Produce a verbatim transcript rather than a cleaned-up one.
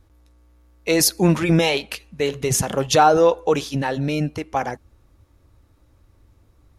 Es un remake del desarrollado originalmente para